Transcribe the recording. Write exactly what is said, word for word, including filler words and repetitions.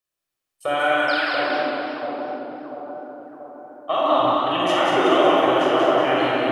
ف اه اللي مش عاجبه يروح، اللي مش عاجبه يعني